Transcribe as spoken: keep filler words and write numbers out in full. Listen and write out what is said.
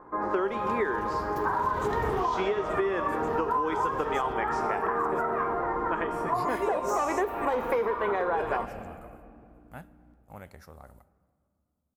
thirty years, she has been the voice of the Meow Mix cat. Nice. That's probably the, my favorite thing I read about. 哎，我来给说哪个吧。